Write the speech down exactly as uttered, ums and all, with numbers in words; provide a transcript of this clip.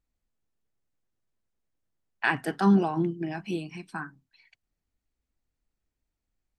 อาจจะต้องร้องเนื้อเพลงให้ฟัง